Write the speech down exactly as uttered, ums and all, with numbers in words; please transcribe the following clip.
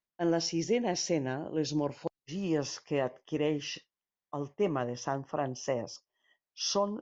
En la sisena escena, les morfologies que adquireix el tema de sant Francesc són